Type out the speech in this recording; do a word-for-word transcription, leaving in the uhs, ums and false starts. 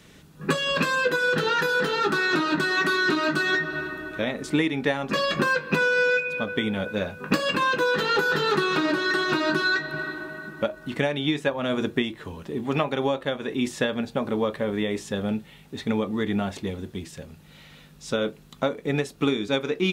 Okay, it's leading down to, it's my B note there. But you can only use that one over the B chord. It was not going to work over the E seven, it's not going to work over the A seven, it's going to work really nicely over the B seven. So oh, in this blues, over the E